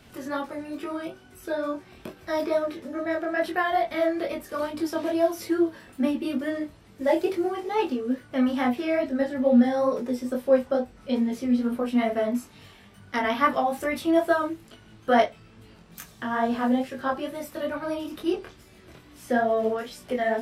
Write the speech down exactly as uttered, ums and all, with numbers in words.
does not bring me joy, so I don't remember much about it, and it's going to somebody else who maybe will like it more than I do. Then we have here The Miserable Mill. This is the fourth book in the series of unfortunate events, and I have all thirteen of them, but I have an extra copy of this that I don't really need to keep, so we're just gonna